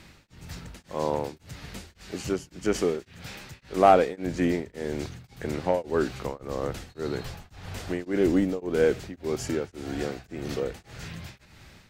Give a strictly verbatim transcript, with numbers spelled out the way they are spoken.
Um, it's just just a, a lot of energy and and hard work going on. Really, I mean, we we know that people will see us as a young team, but